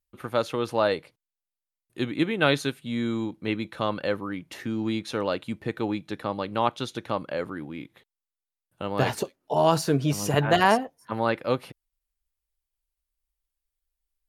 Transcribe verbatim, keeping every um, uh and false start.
the professor was like, it'd, it'd be nice if you maybe come every two weeks or like you pick a week to come, like not just to come every week. And I'm like, that's awesome. He I'm said like, that? I'm like, okay.